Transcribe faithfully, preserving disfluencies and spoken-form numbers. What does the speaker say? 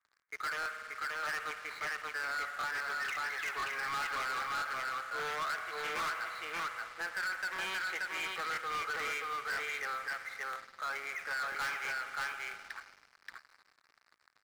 इकडं इकडं बऱ्यापैकी बऱ्यापैकी पाण्याचं पाणी कोणी माझं माझं तो अतिशय होता. नंतर नंतर मी शेती टोमॅटो वगैरे द्राक्ष द्राक्ष काही कांदे कांदे